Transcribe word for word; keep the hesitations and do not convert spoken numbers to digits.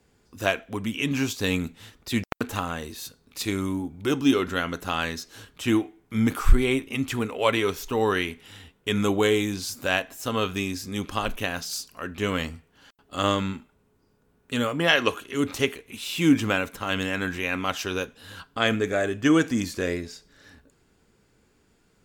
that would be interesting to dramatize, to bibliodramatize, to create into an audio story in the ways that some of these new podcasts are doing. Um, you know, I mean, I look, it would take a huge amount of time and energy. I'm not sure that I'm the guy to do it these days.